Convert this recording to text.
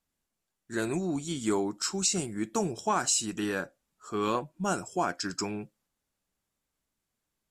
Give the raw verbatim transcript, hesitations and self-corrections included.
人物亦有出现于动画系列和漫画之中。